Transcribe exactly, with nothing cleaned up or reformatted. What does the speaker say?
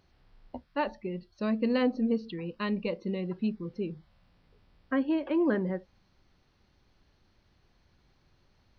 That's good, so I can learn some history and get to know the people too. I hear England has